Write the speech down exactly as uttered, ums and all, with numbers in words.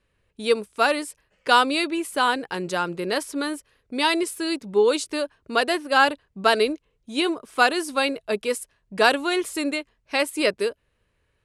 یِم فرض کامیٲبی سان انجام دِنس منٛز میٛانہِ سۭتۍ بوج تہٕ مددگار بنٕنۍ یِم فرض وۄنۍ أکِس گھرٕ وٲلۍ سٕنٛدِ حیثیتہٕ۔